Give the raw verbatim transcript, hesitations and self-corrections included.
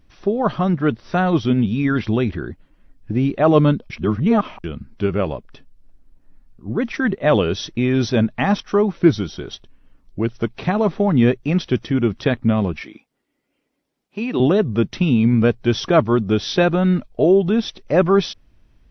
Four hundred thousand years later, the element developed. Richard Ellis is an astrophysicist with the California Institute of Technology. He led the team that discovered the seven oldest ever